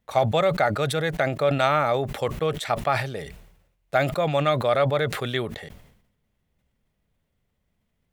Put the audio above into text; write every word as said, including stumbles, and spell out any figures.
ଖବରକାଗଜରେ ତାଙ୍କ ନାଁ ଆଉ ଫଟୋ ଛାପା ହେଲେ, ତାଙ୍କ ମନ ଗରବରେ ଫୁଲିଉଠେ ।